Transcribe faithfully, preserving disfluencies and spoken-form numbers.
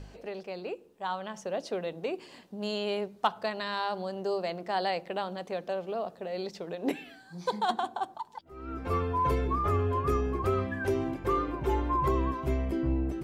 ఏప్రిల్కి వెళ్ళి రావణాసుర చూడండి. మీ పక్కన ముందు వెనకాల ఎక్కడ ఉన్న థియేటర్లో అక్కడ వెళ్ళి చూడండి.